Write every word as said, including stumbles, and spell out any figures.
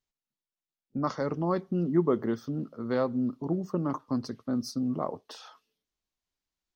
Nach erneuten Übergriffen werden Rufe nach Konsequenzen laut.